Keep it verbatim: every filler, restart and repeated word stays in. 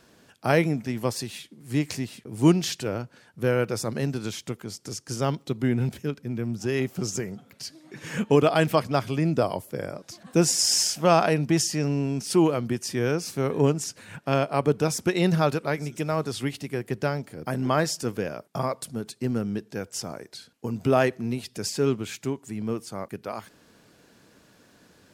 Eigentlich, was ich wirklich wünschte, wäre, dass am Ende des Stückes das gesamte Bühnenbild in dem See versinkt oder einfach nach Lindau fährt. Das war ein bisschen zu ambitiös für uns, aber das beinhaltet eigentlich genau das richtige Gedanke. Ein Meisterwerk atmet immer mit der Zeit und bleibt nicht dasselbe Stück wie Mozart gedacht.